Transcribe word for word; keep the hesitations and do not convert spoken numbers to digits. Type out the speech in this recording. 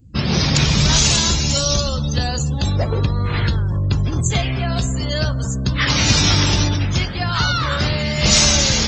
Take your silver spoon, take your